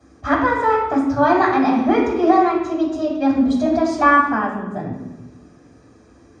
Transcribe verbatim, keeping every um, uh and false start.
Papa sagt, dass Träume eine erhöhte Gehirnaktivität während bestimmter Schlafphasen sind.